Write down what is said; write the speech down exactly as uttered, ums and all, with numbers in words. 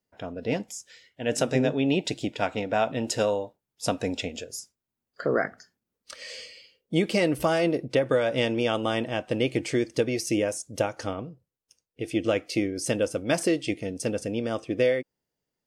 on the dance. And it's something that we need to keep talking about until something changes. Correct. You can find Deborah and me online at the naked truth w c s dot com. If you'd like to send us a message, you can send us an email through there.